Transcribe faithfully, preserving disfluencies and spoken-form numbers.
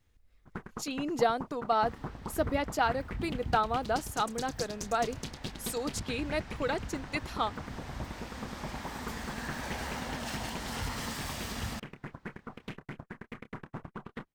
ਚੀਨ ਜਾਣ ਤੋਂ ਬਾਅਦ ਸਭਿਆਚਾਰਕ ਭਿੰਨਤਾਵਾਂ ਦਾ ਸਾਹਮਣਾ ਕਰਨ ਬਾਰੇ ਸੋਚ ਕੇ ਮੈਂ ਥੋੜ੍ਹਾ ਚਿੰਤਤ ਹਾਂ।